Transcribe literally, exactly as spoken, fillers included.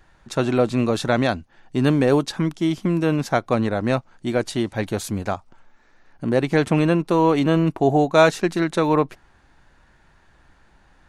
저질러진 것이라면 이는 매우 참기 힘든 사건이라며 이같이 밝혔습니다. 메르켈 총리는 또 이는 보호가 실질적으로